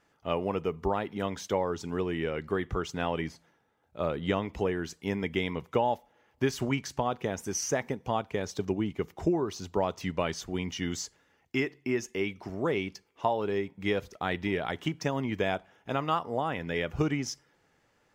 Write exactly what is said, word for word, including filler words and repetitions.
uh, one of the bright young stars and really uh, great personalities, uh, young players in the game of golf. This week's podcast, this second podcast of the week, of course, is brought to you by Swing Juice. It is a great holiday gift idea. I keep telling you that, and I'm not lying. They have hoodies,